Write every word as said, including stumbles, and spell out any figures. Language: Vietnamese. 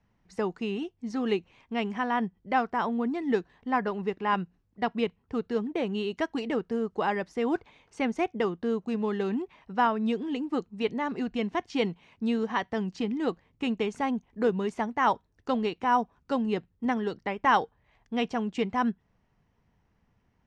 dầu khí, du lịch, ngành Hà Lan đào tạo nguồn nhân lực, lao động việc làm. Đặc biệt, Thủ tướng đề nghị các quỹ đầu tư của Ả Rập Xê Út xem xét đầu tư quy mô lớn vào những lĩnh vực Việt Nam ưu tiên phát triển như hạ tầng chiến lược, kinh tế xanh, đổi mới sáng tạo, công nghệ cao, công nghiệp, năng lượng tái tạo. Ngay trong chuyến thăm,